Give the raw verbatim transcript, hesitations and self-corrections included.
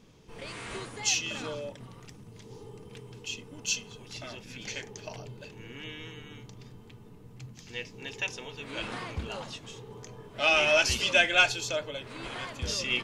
Ucciso... Ucciso... Ucciso, ucciso ah, che palle. Mm. Nel, nel terzo è molto più bello con Glacius. Ah, la sfida Glacius sarà quella che mi divertirà. Sì.